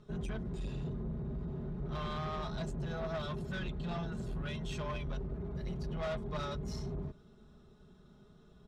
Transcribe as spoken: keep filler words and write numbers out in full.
the trip. Uh, I still have thirty kilometers of range showing, but I need to drive about